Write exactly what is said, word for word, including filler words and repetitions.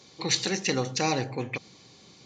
Costretti a lottare contro